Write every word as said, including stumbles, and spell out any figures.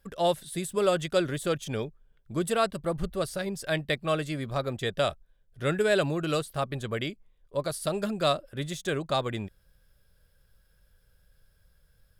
Institute of seismological research ను గుజరాత్ ప్రభుత్వ science and technology విభాగం చేత రెండువేల మూడులో స్థాపించబడి, ఒక సంఘంగా రిజిస్టరు కాబడింది.